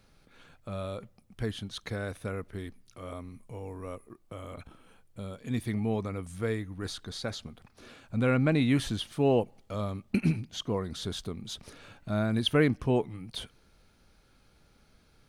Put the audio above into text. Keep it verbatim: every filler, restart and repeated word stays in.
uh, patient's care therapy um, or uh, uh, uh, anything more than a vague risk assessment. And there are many uses for um, scoring systems, and it's very important